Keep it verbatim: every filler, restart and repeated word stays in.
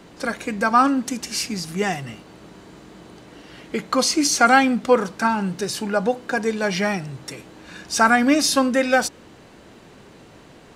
tra che davanti ti si sviene. E così sarai importante sulla bocca della gente, sarai messo in della